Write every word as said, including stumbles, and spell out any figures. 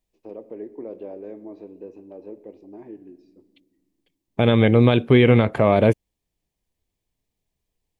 tercera película ya leemos el desenlace del personaje y listo. Bueno, menos mal pudieron acabar así.